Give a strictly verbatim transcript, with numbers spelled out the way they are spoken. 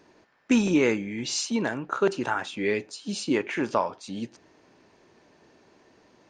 毕业于西南科技大学机械制造及